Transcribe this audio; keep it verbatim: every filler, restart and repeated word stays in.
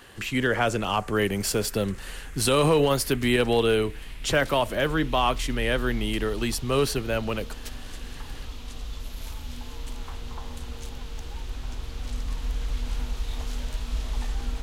computer has an operating system. Zoho wants to be able to check off every box you may ever need, or at least most of them when it